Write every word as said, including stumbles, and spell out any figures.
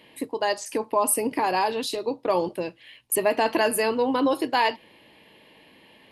Dificuldades que eu possa encarar, já chego pronta. Você vai estar trazendo uma novidade